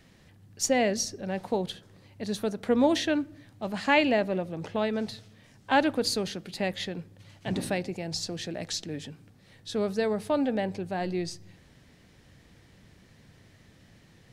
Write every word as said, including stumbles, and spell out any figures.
says, and I quote, "It is for the promotion of a high level of employment, adequate social protection, and to fight against social exclusion." So if there were fundamental values